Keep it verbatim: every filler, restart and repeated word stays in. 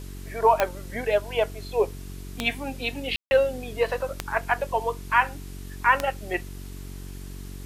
if you don't review every episode, even even the social media site ada komen un, unadmit